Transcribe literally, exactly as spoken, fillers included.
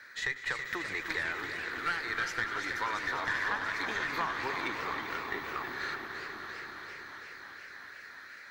Csak tudni kell, ráéreztek, hogy itt valami van. Hát így van, hogy így van. Így van.